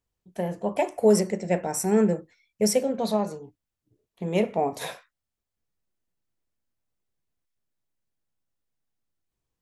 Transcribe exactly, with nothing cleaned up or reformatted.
Então, qualquer coisa que eu estiver passando, eu sei que eu não tô sozinha. Primeiro ponto.